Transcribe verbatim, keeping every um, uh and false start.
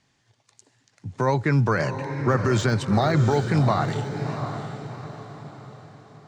Broken bread represents my broken body.